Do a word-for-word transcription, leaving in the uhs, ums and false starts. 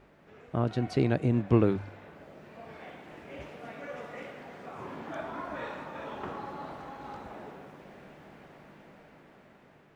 Argentina in blue.